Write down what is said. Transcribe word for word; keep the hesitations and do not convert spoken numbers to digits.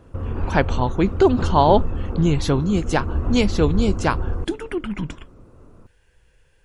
快跑回洞口！蹑手蹑脚，蹑手蹑脚，嘟嘟嘟嘟嘟嘟。